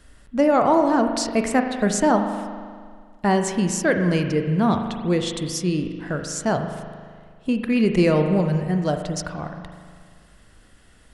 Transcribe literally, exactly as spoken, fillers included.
They are all out except herself. As he certainly did not wish to see herself, he greeted the old woman and left his card.